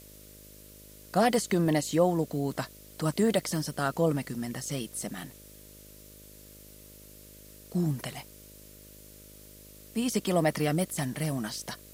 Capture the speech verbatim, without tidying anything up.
kahdeskymmenes joulukuuta tuhatyhdeksänsataakolmekymmentäseitsemän. Kuuntele. Viisi kilometriä metsän reunasta